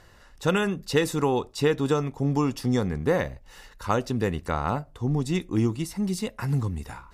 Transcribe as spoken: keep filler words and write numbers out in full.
저는 재수로 재도전 공부 중이었는데 가을쯤 되니까 도무지 의욕이 생기지 않는 겁니다.